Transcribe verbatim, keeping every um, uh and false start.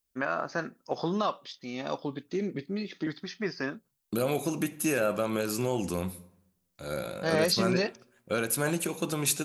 Ya sen okulunu ne yapmıştın ya? Okul bitti mi? Bitmiş, bitmiş miydi senin? Benim okul bitti ya. Ben mezun oldum. Ee, He öğretmenlik şimdi? öğretmenlik okudum işte.